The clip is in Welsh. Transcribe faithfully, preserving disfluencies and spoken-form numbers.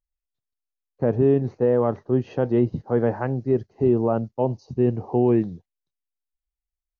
Caerhun llew ar llwysiad ieithoedd a'i hangdir ceulan Bontddu yn Rhwyn.